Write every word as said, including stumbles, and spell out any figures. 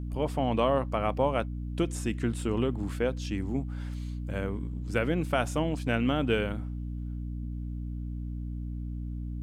profondeur par rapport à toutes ces cultures-là que vous faites chez vous. Euh, vous avez une façon, finalement, de